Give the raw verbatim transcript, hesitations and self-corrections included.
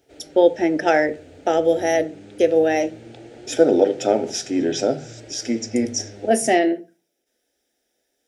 bullpen cart, bobblehead giveaway. You spend a lot of time with the Skeeters, huh? The Skeet Skeets. Listen,